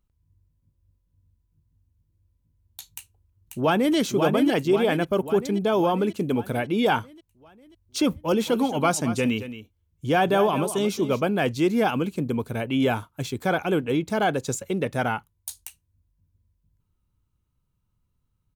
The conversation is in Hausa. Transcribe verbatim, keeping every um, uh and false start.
Wane ne shugaban Najeriya na farko tun dawowa mulkin dimokuraɗiyya? Chief Olusegun Obasanjo ne. Ya dawo a matsayin shugaban Najeriya a mulkin dimokuraɗiyya a shekarar alif ɗari tara da casa'in da tara.